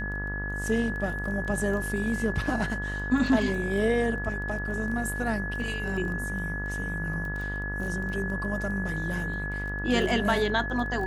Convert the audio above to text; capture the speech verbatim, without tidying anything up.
Sí, pa, como para hacer oficio, para pa leer, para pa cosas más tranquilas. Sí, sí, sí, no, no es un ritmo como tan bailable. ¿Y el, el vallenato no te gusta?